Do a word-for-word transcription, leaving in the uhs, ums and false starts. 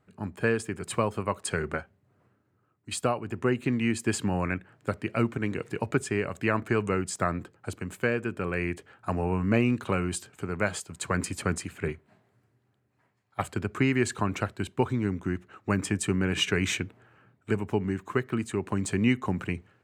on Thursday the twelfth of October. We start with the breaking news this morning that the opening of the upper tier of the Anfield Road stand has been further delayed and will remain closed for the rest of twenty twenty-three. After the previous contractor's booking room group went into administration, Liverpool moved quickly to appoint a new company